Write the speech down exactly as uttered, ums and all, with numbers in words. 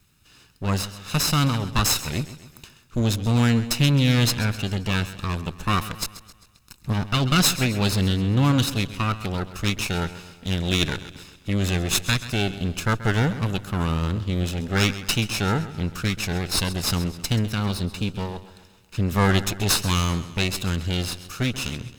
was Hassan al-Basri, who was born ten years after the death of the prophets. Well, al-Basri was an enormously popular preacher and leader. He was a respected interpreter of the Quran. He was a great teacher and preacher. It's said that some ten thousand people converted to Islam based on his preaching.